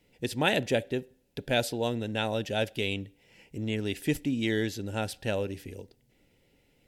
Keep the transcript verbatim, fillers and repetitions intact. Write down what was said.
It's my objective to pass along the knowledge I've gained in nearly fifty years in the hospitality field.